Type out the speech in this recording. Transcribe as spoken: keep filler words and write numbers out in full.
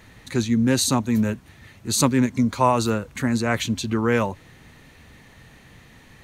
because you miss something that is something that can cause a transaction to derail.